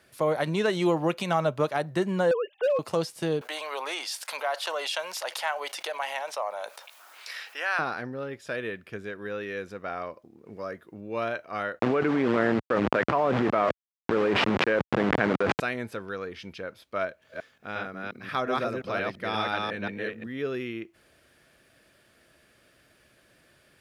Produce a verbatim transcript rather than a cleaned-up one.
For I knew that you were working on a book. I didn't know it was so close to being released. Congratulations. I can't wait to get my hands on it. Yeah, I'm really excited because it really is about like what are what do we learn from psychology about relationships and kind of the science of relationships, but um, how does that apply to God? And it really